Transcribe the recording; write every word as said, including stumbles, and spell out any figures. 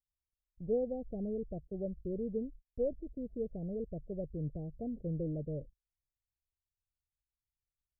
கோவா சமையல் பக்குவம் பெரிதும் போர்ச்சுகீசிய சமையல் பக்குவத்தின் தாக்கம் கொண்டுள்ளது.